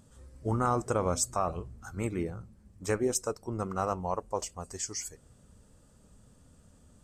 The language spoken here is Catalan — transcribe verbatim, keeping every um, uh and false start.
Una altra vestal, Emília, ja havia estat condemnada a mort pels mateixos fets.